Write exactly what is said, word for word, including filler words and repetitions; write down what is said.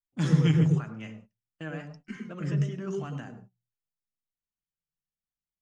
คือมันคือควันไงใช่ไหมแล้วมันเคลื่อนที่ด้วยควันอ่ะ